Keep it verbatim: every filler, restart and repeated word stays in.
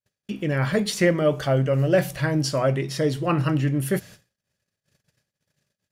in our H T M L code on the left hand side it says one hundred fifty.